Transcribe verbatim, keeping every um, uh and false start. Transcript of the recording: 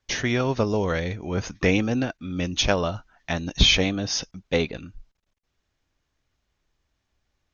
Trio Valore with Damon Minchella and Seamus Bagan.